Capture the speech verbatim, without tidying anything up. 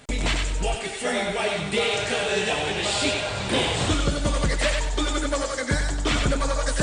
Walking free while you dead, covered up in the sheet.